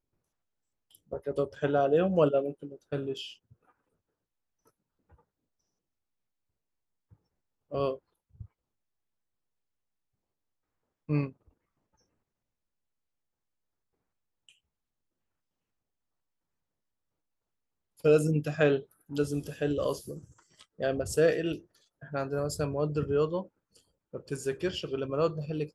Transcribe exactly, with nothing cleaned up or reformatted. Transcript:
بعد كده تحل عليهم ولا ممكن ما تحلش؟ اه. امم. فلازم تحل، لازم تحل اصلا. يعني مسائل، احنا عندنا مثلا مواد الرياضة ما بتتذاكرش غير لما نقعد نحل